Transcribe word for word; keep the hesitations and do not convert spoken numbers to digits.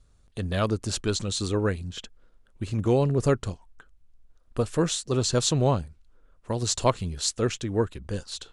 And now that this business is arranged, we can go on with our talk. But first let us have some wine, for all this talking is thirsty work at best.